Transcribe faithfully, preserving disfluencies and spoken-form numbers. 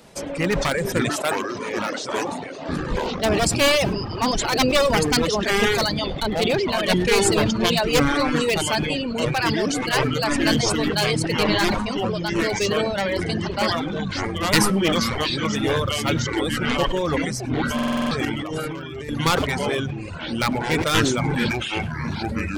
¿Qué le parece el estatus de la residencia? La verdad es que, vamos, ha cambiado bastante con respecto al año anterior y la verdad es que se ve muy abierto, muy versátil, muy para mostrar las grandes bondades que tiene la región, por lo tanto, Pedro, la verdad es que encantada. Es luminoso, ¿no? Lo que yo resalto es un poco lo que es el mar, que es el, la moqueta, la